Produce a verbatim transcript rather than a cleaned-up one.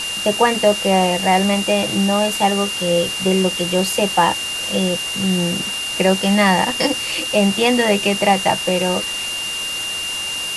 Te cuento que realmente no es algo que de lo que yo sepa, eh, mm, creo que nada. Entiendo de qué trata, pero